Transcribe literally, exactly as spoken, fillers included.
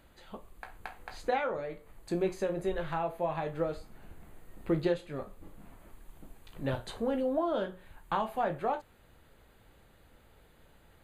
steroid to make seventeen alpha hydroxy progesterone. Now twenty-one alpha hydroxy